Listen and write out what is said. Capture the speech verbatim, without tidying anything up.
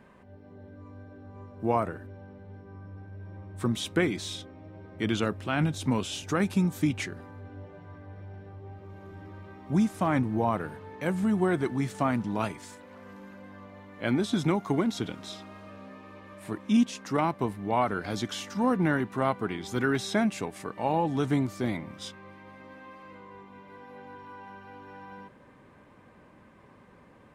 Water. From space, it is our planet's most striking feature. We find water everywhere that we find life. And this is no coincidence. For each drop of water has extraordinary properties that are essential for all living things.